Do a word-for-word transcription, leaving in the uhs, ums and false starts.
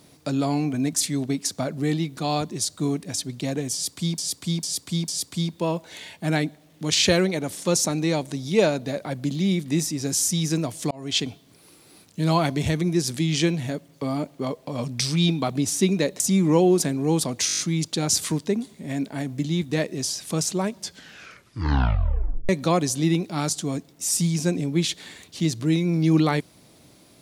along the next few weeks, but really God is good as we gather as His people. And I was sharing at the first Sunday of the year that I believe this is a season of flourishing. You know, I've been having this vision, have, uh, a dream, I've been seeing that, see rows and rows of trees just fruiting, and I believe that is First Light. God is leading us to a season in which He is bringing new life.